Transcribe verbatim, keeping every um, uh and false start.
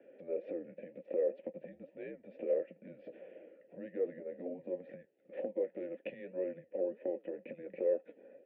and that's certainly the team that starts. But the team that's named to start is Ray Galligan and goals, obviously. Full back line of Cian Riley, Pádraig Faulkner and Killian Clark.